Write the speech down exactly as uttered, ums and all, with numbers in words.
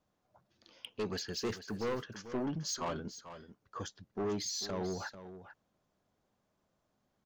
It was as if the world had fallen silent because the boy's soul